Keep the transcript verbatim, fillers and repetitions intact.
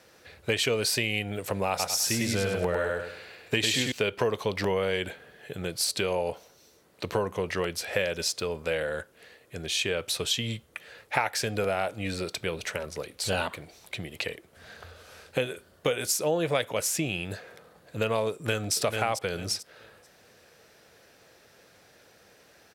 They show the scene from last, last season, season where they, they shoot the protocol droid, and it's still, the protocol droid's head is still there in the ship. So she hacks into that and uses it to be able to translate so yeah. you can communicate. And but it's only like a scene, and then all then stuff then happens.